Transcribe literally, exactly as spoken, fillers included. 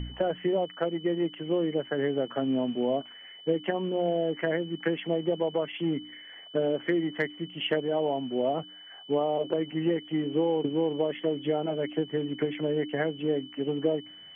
تأثیرات کاریگری که زوی را سر هزا کامیان بوا کم که هزی پیشمایده باباشی فعلی تکتیکی شریعوان بوا و درگیری که زور زور باشه و جانه و کت هزی پیشمایده که هر جای رزگار